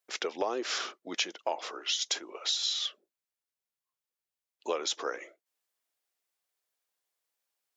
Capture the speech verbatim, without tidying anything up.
gift of life which it offers to us. Let us pray.